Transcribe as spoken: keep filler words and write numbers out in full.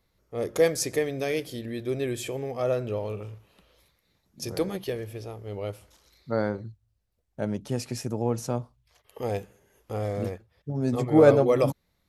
Ouais, quand même, c'est quand même une dinguerie qui lui ait donné le surnom Alan. Genre, euh, c'est Ouais. Thomas qui avait fait ça, mais bref. Ouais. Ah, mais qu'est-ce que c'est drôle ça. Ouais. Ouais, ouais, Mais, ouais. mais Non, du mais coup, ouais, ouais, non, ou alors.